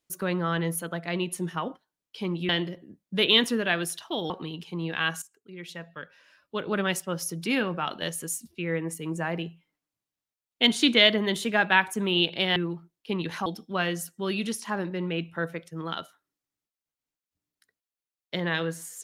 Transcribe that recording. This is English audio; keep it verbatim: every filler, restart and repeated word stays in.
going on and said, like, I need some help. Can you, and the answer that I was told me, can you ask leadership, or what, what am I supposed to do about this, this fear and this anxiety? And she did. And then she got back to me, and can you help was, well, you just haven't been made perfect in love. And I was